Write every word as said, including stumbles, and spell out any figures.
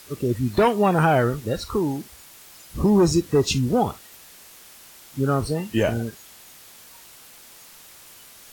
Okay, if you don't want to hire him, that's cool. Who is it that you want? You know what I'm saying? Yeah. Uh,